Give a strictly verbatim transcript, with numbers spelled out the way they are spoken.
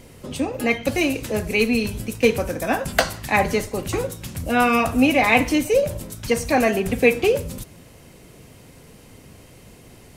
కొంచెం, లేకపోతే gravy thick అయిపోతుంది కదా, యాడ్ చేసుకోవచ్చు. మీరు యాడ్ చేసి జస్ట్ అలా లిడ్ పెట్టి